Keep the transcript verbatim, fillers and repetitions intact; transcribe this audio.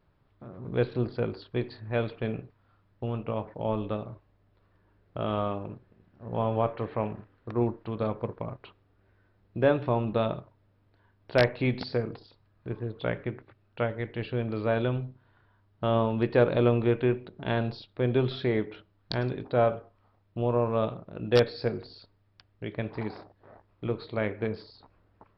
uh, vessel cells, which helps in movement of all the uh, water from root to the upper part. Then from the tracheids cells, this is tracheid, tracheid tissue in the xylem, uh, which are elongated and spindle shaped, and it are more or less dead cells. We can see it looks like this.